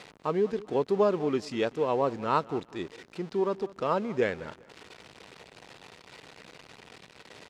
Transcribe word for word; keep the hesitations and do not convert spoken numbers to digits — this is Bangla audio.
আমি ওদের কতবার বলেছি এত আওয়াজ না করতে, কিন্তু ওরা তো কানই দেয় না।